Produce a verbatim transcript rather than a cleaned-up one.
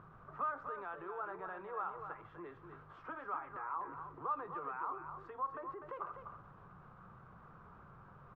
First thing I do when I get a new outstation is strip it right down, rummage around, see what makes it tick.